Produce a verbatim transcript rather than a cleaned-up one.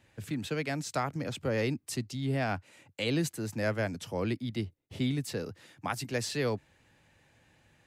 film, så vil jeg gerne starte med at spørge jer ind til de her allesteds nærværende trolde i det hele taget. Martin Glaserup,